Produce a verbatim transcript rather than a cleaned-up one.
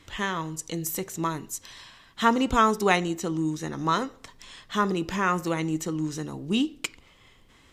pounds in six months. How many pounds do I need to lose in a month? How many pounds do I need to lose in a week?